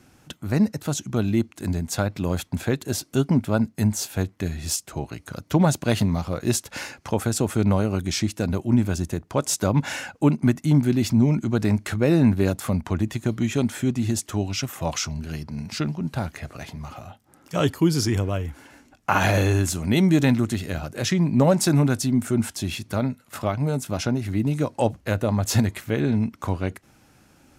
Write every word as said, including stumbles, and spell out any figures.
Wenn etwas überlebt in den Zeitläuften, fällt es irgendwann ins Feld der Historiker. Thomas Brechenmacher ist Professor für Neuere Geschichte an der Universität Potsdam und mit ihm will ich nun über den Quellenwert von Politikerbüchern für die historische Forschung reden. Schönen guten Tag, Herr Brechenmacher. Ja, ich grüße Sie, Herr Wey. Also, nehmen wir den Ludwig Erhard. Erschien neunzehnhundertsiebenundfünfzig. Dann fragen wir uns wahrscheinlich weniger, ob er damals seine Quellen korrekt